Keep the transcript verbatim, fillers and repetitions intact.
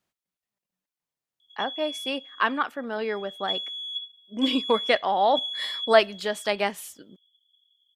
Okay, see, I'm not familiar with like New York at all. Like just I guess